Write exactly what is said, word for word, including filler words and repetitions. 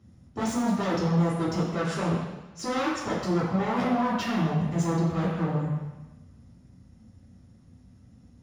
This is building as they take their flight, so I expect to look more and more charming as I depart homeward.